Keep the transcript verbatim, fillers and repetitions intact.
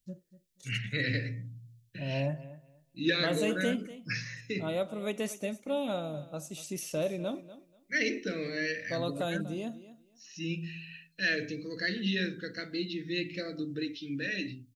É. E Mas aí agora. tem. Aí aproveita esse tempo pra assistir série, não? É, então, é, Colocar em agora dia. sim. É, eu tenho que colocar em dia, porque eu acabei de ver aquela do Breaking Bad.